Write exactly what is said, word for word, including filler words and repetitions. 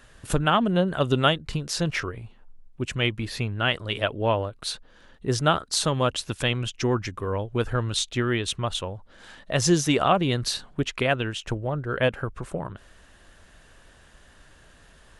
Phenomenon of the nineteenth century, which may be seen nightly at Wallack's, is not so much the famous Georgia girl with her mysterious muscle, as is the audience which gathers to wonder at her performance.